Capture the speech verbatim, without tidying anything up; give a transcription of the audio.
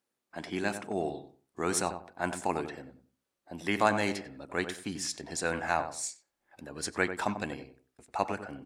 And he left all, rose up, and followed him. And Levi made him a great feast in his own house, and there was a great company of publicans